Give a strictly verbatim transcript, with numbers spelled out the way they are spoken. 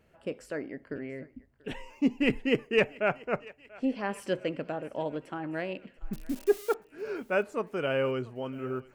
kickstart your career. Yeah. He has to think about it all the time, right? That's something I always wonder.